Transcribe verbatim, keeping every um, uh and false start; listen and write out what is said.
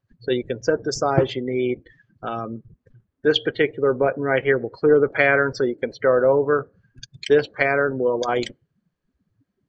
So you can set the size you need. Um, this particular button right here will clear the pattern so you can start over. This pattern will allow you